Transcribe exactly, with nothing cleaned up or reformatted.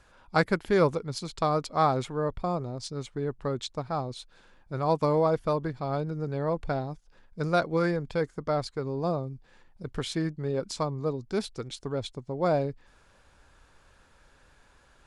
I could feel that Missus Todd's eyes were upon us as we approached the house, and although I fell behind in the narrow path, and let William take the basket alone, and precede me at some little distance the rest of the way,